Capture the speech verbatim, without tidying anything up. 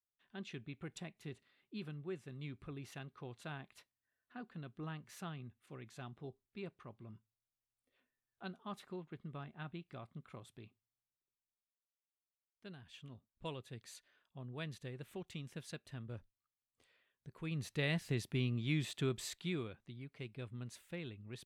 and should be protected even with the new Police and Courts Act. How can a blank sign, for example, be a problem? An article written by Abby Garton-Crosby. The National Politics on Wednesday the fourteenth of September. The Queen's death is being used to obscure the U K government's failing response.